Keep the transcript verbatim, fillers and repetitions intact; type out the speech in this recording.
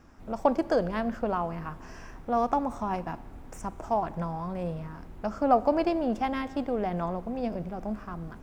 แล้วคนที่ตื่นง่ายมันคือเราไงคะเราก็ต้องมาคอยแบบซัพพอร์ตน้องอะไรอย่างเงี้ยแล้วคือเราก็ไม่ได้มีแค่หน้าที่ดูแลน้องเราก็มีอย่างอื่นที่เราต้องทำอ่ะ